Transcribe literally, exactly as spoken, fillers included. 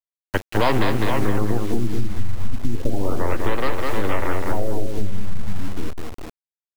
Actualment, el de la Torre i la Real.